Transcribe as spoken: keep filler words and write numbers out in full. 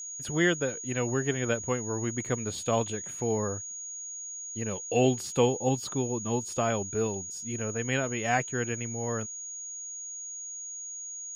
It's weird that, you know, we're getting to that point where we become nostalgic for, you know, old sto- old school and old style builds. You know, they may not be accurate anymore.